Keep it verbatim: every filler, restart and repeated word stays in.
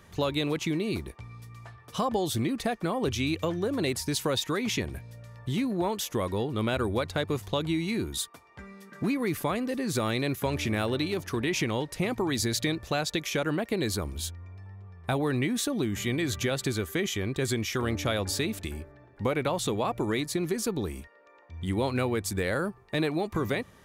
Plug in what you need. Hubble's new technology eliminates this frustration. You won't struggle no matter what type of plug you use. We refined the design and functionality of traditional tamper-resistant plastic shutter mechanisms. Our new solution is just as efficient as ensuring child safety, but it also operates invisibly. You won't know it's there, and it won't prevent